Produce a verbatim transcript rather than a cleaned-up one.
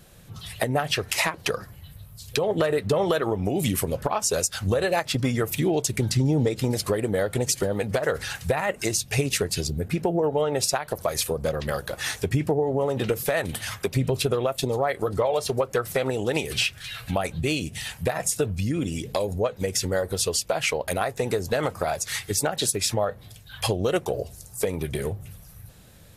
and not your captor. Don't let it don't let it remove you from the process. Let it actually be your fuel to continue making this great American experiment better. That is patriotism. The people who are willing to sacrifice for a better America, the people who are willing to defend the people to their left and the right, regardless of what their family lineage might be. That's the beauty of what makes America so special. And I think as Democrats, it's not just a smart political thing to do.